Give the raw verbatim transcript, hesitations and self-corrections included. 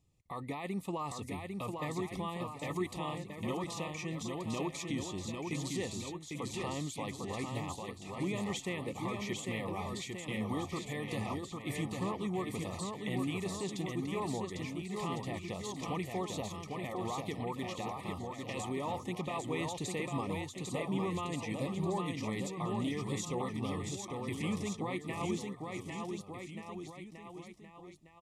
Our guiding philosophy, Our guiding of, philosophy every client, of every time, every no exceptions, no, no excuses, no exists no for times like right now. Like we understand that hardships may arise, and we're prepared to help. If you currently work with us and need assistance with your mortgage, contact us twenty-four seven at rocket mortgage dot com. As we all think about ways to save money, let me remind you that mortgage rates are near historic lows. If you think right now is right now is right now is right now is right now